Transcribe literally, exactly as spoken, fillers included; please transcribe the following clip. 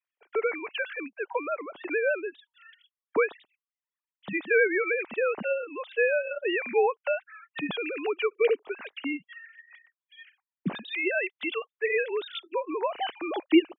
pero hay mucha gente con armas ilegales. Pues, si se ve violencia, o sea, no sé, allá en Bogotá, sí suena mucho, pero pues aquí, si hay tiroteos, no lo no, no pienso